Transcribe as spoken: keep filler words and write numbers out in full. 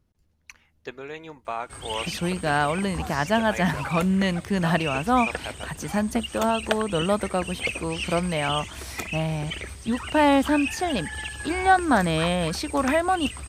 저희가 얼른 이렇게 아장아장 걷는 그 날이 와서 같이 산책도 하고 놀러도 가고 싶고 그렇네요. 네, 육팔삼칠님 일 년 만에 시골 할머니